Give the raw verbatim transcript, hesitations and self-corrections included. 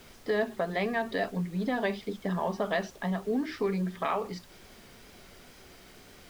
Der verlängerte und widerrechtliche Hausarrest einer unschuldigen Frau ist